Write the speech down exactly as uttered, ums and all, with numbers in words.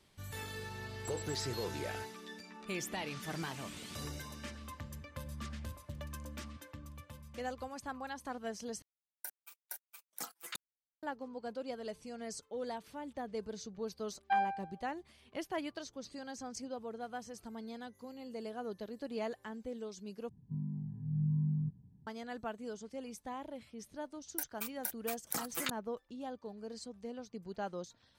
COPE Segovia. Estar informado. ¿Qué tal? ¿Cómo están? Buenas tardes. Les la convocatoria de elecciones o la falta de presupuestos a la capital. Esta y otras cuestiones han sido abordadas esta mañana con el delegado territorial ante los micrófonos. Mañana el Partido Socialista ha registrado sus candidaturas al Senado y al Congreso de los Diputados.